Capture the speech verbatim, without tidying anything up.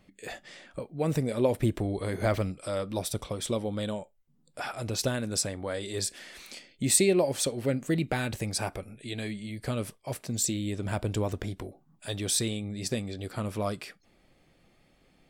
one thing that a lot of people who haven't uh, lost a close love or may not understand in the same way is you see a lot of sort of when really bad things happen, you know, you kind of often see them happen to other people, and you're seeing these things and you're kind of like,